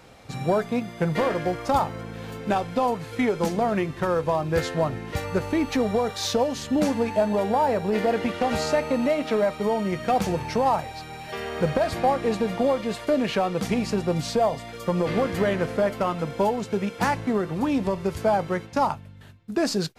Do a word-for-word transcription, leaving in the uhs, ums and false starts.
Working convertible top. Now don't fear the learning curve on this one. The feature works so smoothly and reliably that it becomes second nature after only a couple of tries. The best part is the gorgeous finish on the pieces themselves, from the wood grain effect on the bows to the accurate weave of the fabric top. This is